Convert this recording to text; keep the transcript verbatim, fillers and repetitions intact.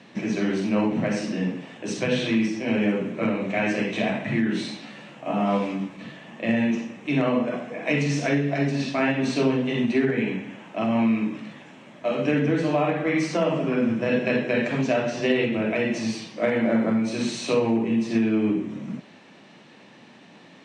because there is no precedent, especially you know, uh, guys like Jack Pierce. Um, and you know, I just I, I just find him so endearing. Um, uh, there, there's a lot of great stuff that that, that comes out today, but I just I, I'm just so into